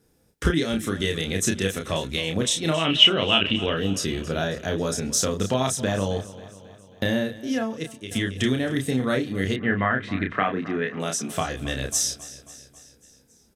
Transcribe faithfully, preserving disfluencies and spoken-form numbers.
pretty unforgiving. It's a difficult game, which, you know, I'm sure a lot of people are into, but I, I wasn't. So the boss battle, uh, you know, if, if you're doing everything right and you're hitting your marks, you could probably do it in less than five minutes.